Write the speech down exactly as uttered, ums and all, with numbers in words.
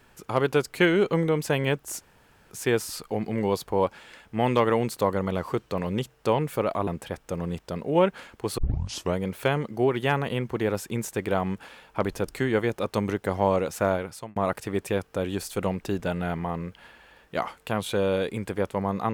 Habitat Q, ungdomshänget, ses om omgås på måndagar och onsdagar mellan sjutton och nitton för alla tretton och nitton år på Solvägen fem. Går gärna in på deras Instagram Habitat Q. Jag vet att de brukar ha så här sommaraktiviteter just för de tider när man ja, kanske inte vet vad man